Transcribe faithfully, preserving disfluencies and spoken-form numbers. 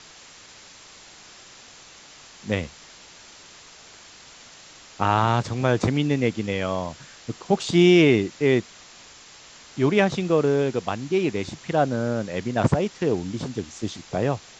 네. 아, 정말 재밌는 얘기네요. 혹시 예, 요리하신 거를 그 만개의 레시피라는 앱이나 사이트에 올리신 적 있으실까요?